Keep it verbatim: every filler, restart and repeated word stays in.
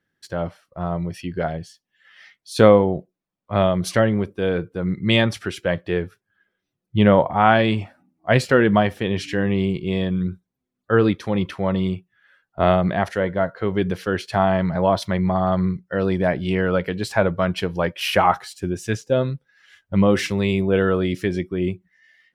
stuff um, with you guys. So um, starting with the the man's perspective, you know, I I started my fitness journey in early twenty twenty. Um, after I got COVID the first time. I lost my mom early that year. Like I just had a bunch of like shocks to the system, emotionally, literally, physically.